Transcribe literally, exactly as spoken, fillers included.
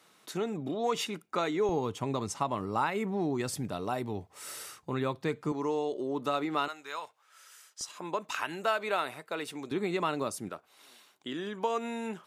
트는 무엇일까요? 정답은 사 번 라이브였습니다. 라이브. 오늘 역대급으로 오답이 많은데요. 삼 번 반답이랑 헷갈리신 분들이 굉장히 많은 것 같습니다. 일 번